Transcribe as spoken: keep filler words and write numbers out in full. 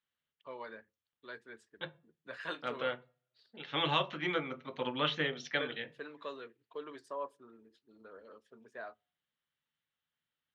هو ده لايت ريسك دخلته انت الفيلم الهابطه دي ما تطلبلاش تاني بس كمل يعني. فيلم قذر كله بيتصور في ال... في, ال... في البتاع